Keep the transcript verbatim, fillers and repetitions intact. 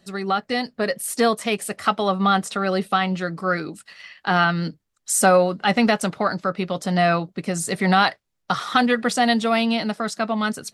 reluctant, but it still takes a couple of months to really find your groove. Um, so I think that's important for people to know, because if you're not one hundred percent enjoying it in the first couple months, it's